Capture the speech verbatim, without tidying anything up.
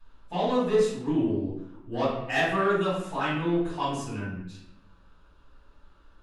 Follow this rule, whatever the final consonant.